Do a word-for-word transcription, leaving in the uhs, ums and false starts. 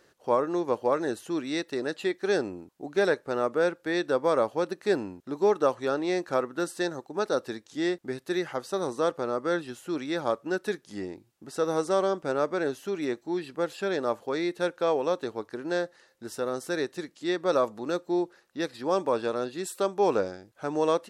xwarin û vexwarinên Sûriyê têne çêkirin û gelek penaber pê debara xwe dikin. Li gor daxuyaniyên karbidestên hikûmeta Tirkiyê bêhtirî hevsed hezar penaber ji Sûriyê hatine Tirkiyê. Bi sed hezaran penaberên Sûriyê ku ji ber şerê navxweyî terka welatê xwe kirine li seranserê Tirkiyê belav bûne ku yek ji wan bajaran jî Stenbolê. Hemwelatî